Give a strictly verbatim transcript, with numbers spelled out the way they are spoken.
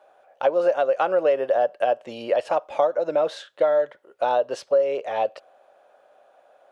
I will say, like, unrelated, at, at the, I saw part of the Mouse Guard uh, display at